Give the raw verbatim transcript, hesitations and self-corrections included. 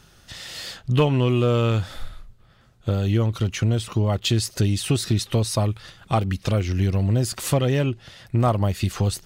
Domnul Ion Crăciunescu, acest Iisus Hristos al arbitrajului românesc, fără el n-ar mai fi fost